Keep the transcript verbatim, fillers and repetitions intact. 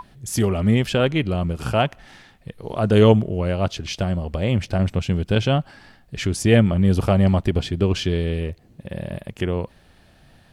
שיא עולמי אפשר להגיד, למרחק, עד היום הוא היה רץ של שתיים ארבעים, שתיים שלושים ותשע, שהוא סיים, אני זוכר, אני אמרתי בשידור ש... כאילו,